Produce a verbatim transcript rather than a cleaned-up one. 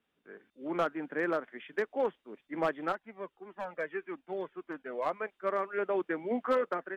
Una dintre ele ar fi și de costuri. Imaginați-vă cum să angajeze două sute de oameni cărora nu le dau de muncă, dar trebuie